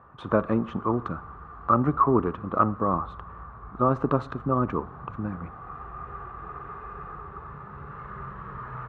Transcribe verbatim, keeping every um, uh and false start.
to that ancient altar, unrecorded and unbrassed, lies the dust of Nigel and of Mary.